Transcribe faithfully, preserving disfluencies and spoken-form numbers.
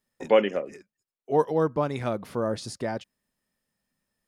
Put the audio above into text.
Bunny hug. Or or bunny hug for our Saskatchewan.